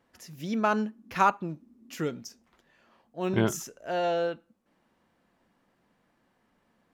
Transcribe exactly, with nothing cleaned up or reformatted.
wie man Karten trimmt. Und ja. äh,